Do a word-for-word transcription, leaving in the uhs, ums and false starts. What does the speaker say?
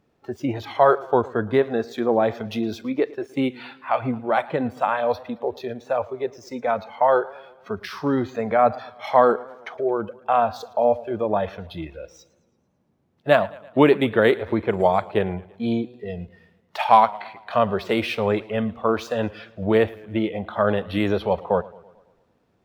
to see his heart for forgiveness through the life of Jesus. We get to see how he reconciles people to himself. We get to see God's heart for truth and God's heart toward us all through the life of Jesus. Now, would it be great if we could walk and eat and talk conversationally in person with the incarnate Jesus? Well, of course,